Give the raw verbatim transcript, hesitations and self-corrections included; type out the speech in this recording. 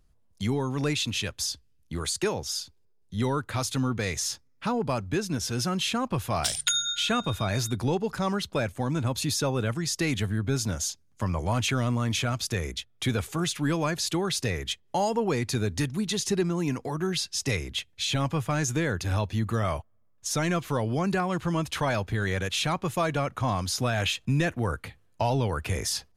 Your relationships, your skills, your customer base. How about businesses on Shopify? Shopify is the global commerce platform that helps you sell at every stage of your business. From the launch your online shop stage, to the first real-life store stage, all the way to the did we just hit a million orders stage, Shopify's there to help you grow. Sign up for a one dollar per month trial period at shopify.com slash network, all lowercase.